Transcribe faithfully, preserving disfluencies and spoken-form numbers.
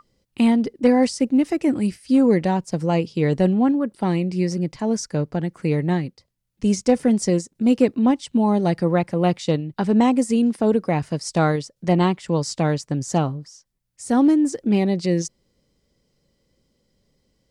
And there are significantly fewer dots of light here than one would find using a telescope on a clear night. These differences make it much more like a recollection of a magazine photograph of stars than actual stars themselves. Selmans manages